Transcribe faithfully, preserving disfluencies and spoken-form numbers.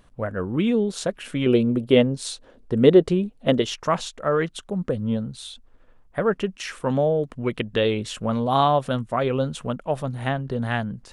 Where the real sex feeling begins, timidity and distrust are its companions. Heritage from old wicked days, when love and violence went often hand in hand.